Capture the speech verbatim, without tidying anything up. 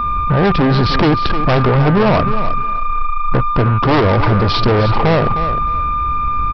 Laertes escaped by going abroad, but Pangeo had to stay at home.